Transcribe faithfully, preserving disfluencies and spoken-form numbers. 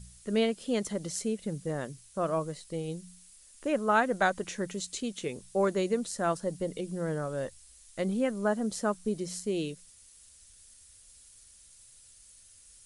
The Manichaeans had deceived him then, thought Augustine. They had lied about the Church's teaching, or they themselves had been ignorant of it, and he had let himself be deceived.